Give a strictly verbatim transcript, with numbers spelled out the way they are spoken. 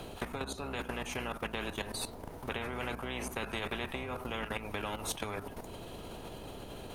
personal definition of intelligence, but everyone agrees that the ability of learning belongs to it.